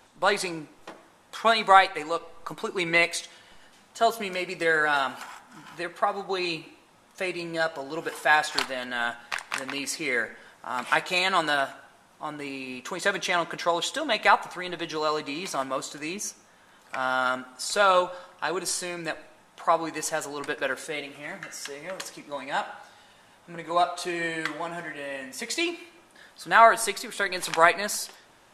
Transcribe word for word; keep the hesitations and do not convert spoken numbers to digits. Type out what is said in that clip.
blazing plenty bright. They look completely mixed. Tells me maybe they're um, they're probably fading up a little bit faster than uh, than these here. Um, I can on the on the twenty-seven channel controller still make out the three individual L E Ds on most of these. Um, so I would assume that probably this has a little bit better fading here. Let's see here. Let's keep going up. I'm going to go up to one hundred sixty. So now we're at sixty. We're starting to get some brightness.